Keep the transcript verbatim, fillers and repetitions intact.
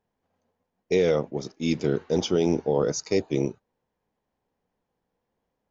Air was either entering or escaping.